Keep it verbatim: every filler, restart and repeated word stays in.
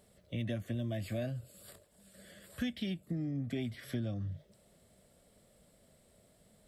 in the film as well. Pretty great film.